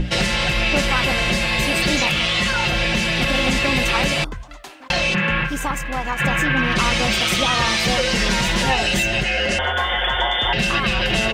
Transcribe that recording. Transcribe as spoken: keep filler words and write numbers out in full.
Poor Father, you see that que le comentario. Quizás puedas decirme algo especial acerca de los tres.